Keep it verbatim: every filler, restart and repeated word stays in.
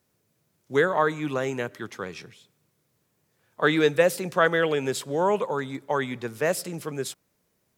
Where are you laying up your treasures? Are you investing primarily in this world, or are you, are you divesting from this